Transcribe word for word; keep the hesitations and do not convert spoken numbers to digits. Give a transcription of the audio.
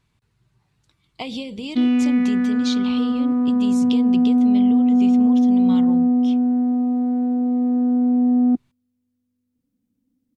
Agadir d tamdint n icelḥiyen i d-yezgan deg At Mellul di tmurt n Merruk.